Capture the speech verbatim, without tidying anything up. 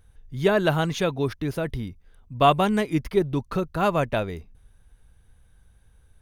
या लहानशा गोष्टीसाठी बाबांना इतके दुःख का वाटावे.